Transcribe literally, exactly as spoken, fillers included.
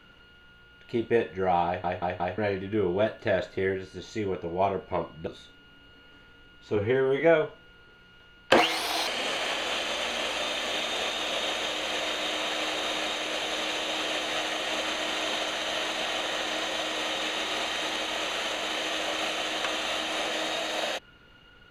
to keep it dry. I, I, I'm ready to do a wet test here just to see what the water pump does. So here we go.